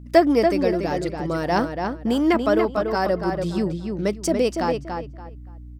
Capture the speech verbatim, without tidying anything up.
ಕೃತಜ್ಞತೆಗಳು ರಾಜಕುಮಾರ, ನಿನ್ನ ಪರೋಪಕಾರ ಬುದ್ಧಿಯು ಮೆಚ್ಚಬೇಕಾದ.